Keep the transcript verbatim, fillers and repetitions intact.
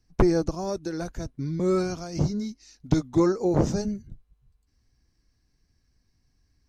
Peadra da lakaat meur a hini da goll orfen ?